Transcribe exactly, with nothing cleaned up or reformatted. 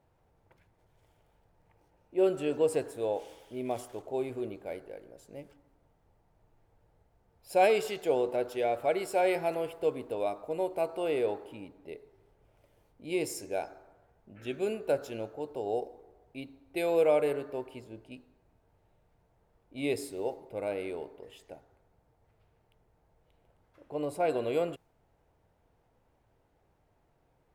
よんじゅうご節を見ますと、こういうふうに書いてありますね。祭司長たちやファリサイ派の人々はこの例えを聞いて、イエスが自分たちのことを言っておられると気づき、イエスを捕らえようとした。この最後のよんじゅう